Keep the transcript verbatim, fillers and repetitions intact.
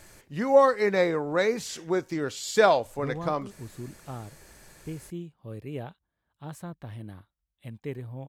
You are in a race with yourself when it comes. Usul ar tesi hoiria asa tahena ente rehon